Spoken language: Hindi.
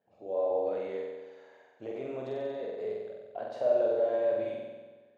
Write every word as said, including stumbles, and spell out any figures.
हुआ होगा ये। लेकिन मुझे ए, अच्छा लग रहा है अभी